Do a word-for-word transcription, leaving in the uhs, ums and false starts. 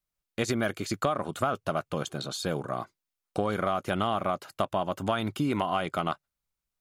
Esimerkiksi karhut välttävät toistensa seuraa. Koiraat ja naaraat tapaavat vain kiima-aikana,